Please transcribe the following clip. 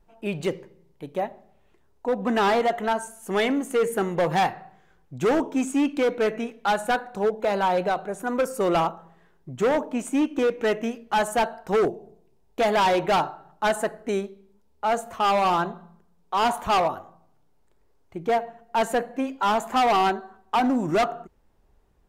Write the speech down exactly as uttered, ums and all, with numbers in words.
इज्जत, ठीक है, को बनाए रखना स्वयं से संभव है, जो किसी के प्रति आसक्त हो कहलाएगा। प्रश्न नंबर सोलह, जो किसी के प्रति आसक्त हो कहलाएगा। आसक्ति, आस्थावान, आस्थावान, ठीक है, आसक्ति, आस्थावान, अनुरक्त,